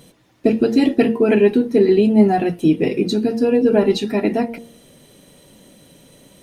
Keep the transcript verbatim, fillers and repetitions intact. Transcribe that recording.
Per poter percorrere tutte le linee narrative, il giocatore dovrà rigiocare daccapo